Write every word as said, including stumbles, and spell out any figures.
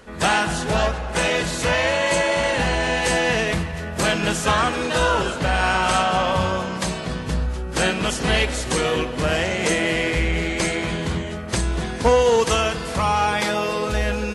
That's what they say when the sun goes down, then the snakes will play. Oh, the trial